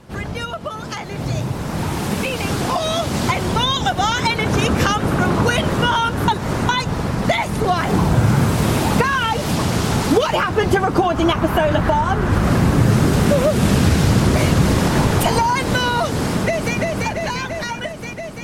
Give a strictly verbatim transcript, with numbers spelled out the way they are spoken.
Renewable energy. Meaning more and more of our energy comes from wind farms like this one. Guys, what happened to recording at the solar farm? To learn more, visit